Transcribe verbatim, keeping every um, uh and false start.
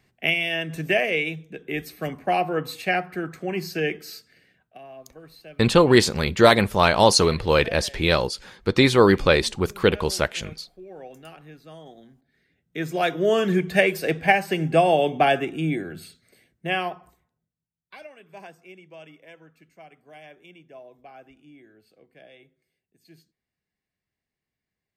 And today, it's from Proverbs chapter twenty-six, uh, verse seven. Until recently, Dragonfly also employed S P Ls, but these were replaced with critical sections. Quarrel, not his own, is like one who takes a passing dog by the ears. Now, I don't advise anybody ever to try to grab any dog by the ears, okay? It's just...